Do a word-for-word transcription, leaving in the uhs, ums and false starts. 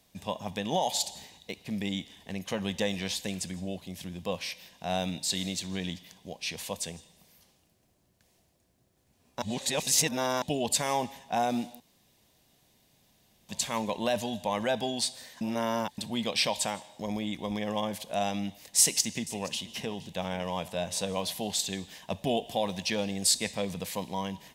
have been lost, it can be an incredibly dangerous thing to be walking through the bush. Um, so you need to really watch your footing. Walked the opposite in Boer town. Um, the town got levelled by rebels, and uh, we got shot at when we when we arrived. Um, sixty people were actually killed the day I arrived there. So I was forced to abort part of the journey and skip over the front line.